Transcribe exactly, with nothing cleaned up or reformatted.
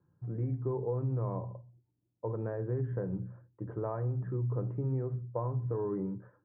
legal organization declined to continue sponsoring